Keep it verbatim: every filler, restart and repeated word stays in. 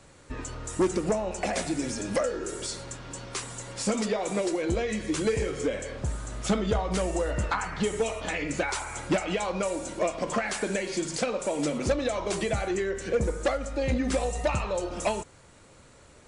with the wrong adjectives and verbs. Some of y'all know where lazy lives at. Some of y'all know where I give up hangs out. Y'all y'all know uh, procrastination's telephone number. Some of y'all gonna get out of here and the first thing you gonna follow on